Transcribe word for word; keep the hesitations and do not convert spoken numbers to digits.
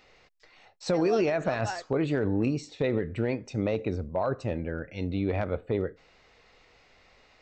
So Willie F asks, what is your least favorite drink to make as a bartender, and do you have a favorite